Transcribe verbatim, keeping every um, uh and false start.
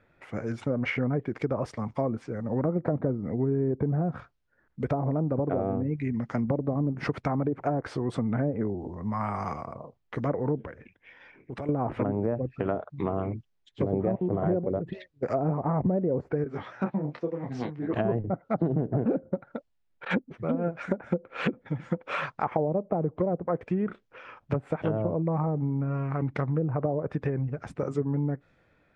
فاذا مش يونايتد كده اصلا خالص يعني. والراجل كان كذا. وتنهاخ بتاع هولندا برضه قبل ما اه يجي ما كان برضه عامل، شفت عمل ايه في اكس وصل نهائي ومع كبار اوروبا يعني، وطلع ما فريق نجحش، برضه. لا ما ما فسبحان نجحش الله، هي بس معاكوا لا. في اعمال يا استاذ مصطفى محسن بيقولوا. اي ف حوارات عن الكرة هتبقى كتير، بس احنا ان شاء اه الله هن... هنكملها بقى وقت تاني. استأذن منك